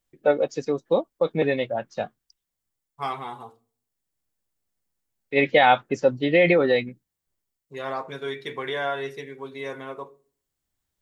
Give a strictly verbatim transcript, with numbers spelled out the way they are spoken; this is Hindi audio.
तब अच्छे से उसको पकने देने का। अच्छा, हाँ हाँ हाँ। फिर क्या आपकी सब्जी रेडी हो जाएगी। यार आपने तो इतनी बढ़िया रेसिपी बोल दी यार, मेरा तो